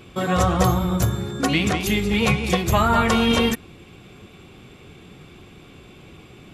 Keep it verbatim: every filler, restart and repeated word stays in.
मीठी मीठी वाणी